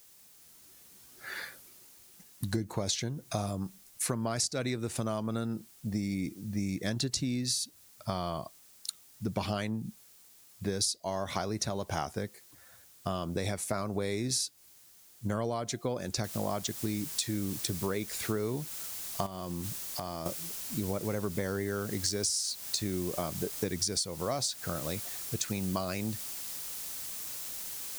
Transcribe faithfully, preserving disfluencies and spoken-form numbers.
Good question. Um, from my study of the phenomenon, the the entities uh, the behind this are highly telepathic. Um, they have found ways, neurological and technologically, to to break through um, uh, you know, whatever barrier exists to uh, that, that exists over us currently between mind